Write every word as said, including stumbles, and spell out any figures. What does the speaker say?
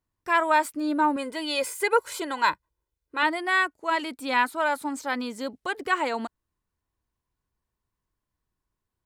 Car वाशनि मावमिनजों एसेबो खुसि नङा, मानोना क्वालिटिया सरासनस्रानि जोबोद गाहायावमोन!